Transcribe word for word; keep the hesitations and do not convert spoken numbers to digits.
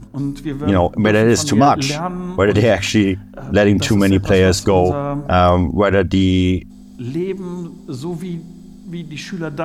you know, whether it is too much, whether they're actually letting too many players go, um, whether the